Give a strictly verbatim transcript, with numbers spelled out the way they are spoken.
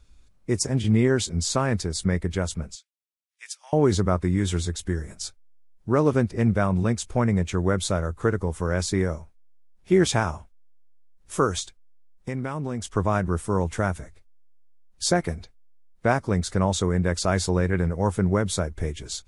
Its engineers and scientists make adjustments. It's always about the user's experience. Relevant inbound links pointing at your website are critical for S E O. Here's how. First, inbound links provide referral traffic. Second, backlinks can also index isolated and orphan website pages.